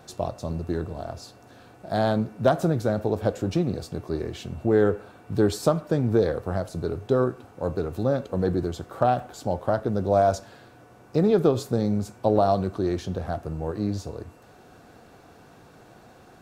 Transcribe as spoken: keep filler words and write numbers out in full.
spots on the beer glass. And that's an example of heterogeneous nucleation, where there's something there, perhaps a bit of dirt or a bit of lint, or maybe there's a crack, small crack in the glass. Any of those things allow nucleation to happen more easily.